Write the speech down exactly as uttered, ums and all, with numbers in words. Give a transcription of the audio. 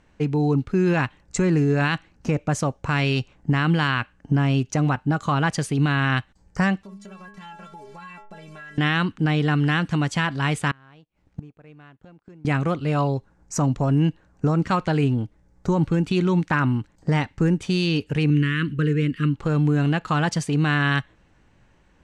ไปบูรณ์เพื่อช่วยเหลือเขตประสบภัยน้ำหลากในจังหวัดนครราชสีมาทางกรมชลประทานระบุว่าปริมาณน้ำในลำน้ำธรรมชาติหลายสายมีปริมาณเพิ่มขึ้นอย่างรวดเร็วส่งผลล้นเข้าตลิ่งท่วมพื้นที่ลุ่มต่ำและพื้นที่ริมน้ำบริเวณอำเภอเมืองนครราชสีมา